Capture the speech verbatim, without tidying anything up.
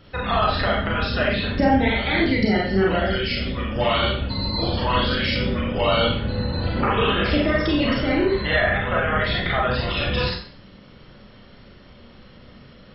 The passcode for the station. Done that, and your dad's number. Authorization required. Authorization required. Is that key the same? Yeah, Federation colours. You should just...